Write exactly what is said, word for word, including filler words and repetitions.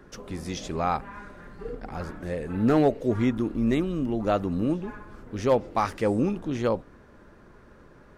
que existe lá é, não ocorrido em nenhum lugar do mundo. O Geoparque é o único geoparque